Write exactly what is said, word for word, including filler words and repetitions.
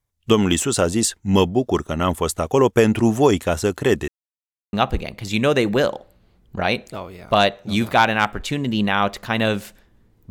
Domnul Iisus a zis, mă bucur că n-am fost acolo pentru voi ca să credeți. Up again, because you know they will, right? Oh, yeah. But no you've doubt. got an opportunity now to kind of